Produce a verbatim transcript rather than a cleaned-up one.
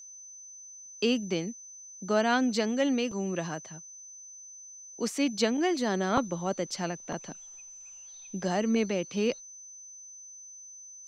एक दिन गौरांग जंगल में घूम रहा था। उसे जंगल जाना बहुत अच्छा लगता था। घर में बैठे